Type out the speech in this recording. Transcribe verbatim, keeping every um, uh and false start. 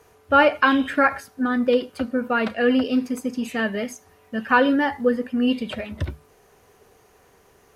By Amtrak's mandate to provide only intercity service, the Calumet was a commuter train.